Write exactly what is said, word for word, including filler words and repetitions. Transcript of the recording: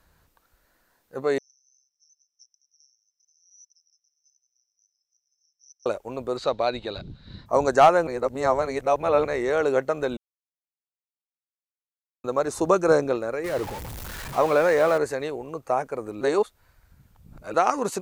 இப்போ ஒன்றும் பெருசாக பாதிக்கலை. அவங்க ஜாதகம் நீ அவன் தமிழ் ஏழு கட்டம் தள்ளி இந்த மாதிரி சுபகிரகங்கள் நிறையா இருக்கும். அவங்களெல்லாம் ஏழரை சனி ஒன்றும் தாக்குறது இல்லையோ, ஏதாவது ஒரு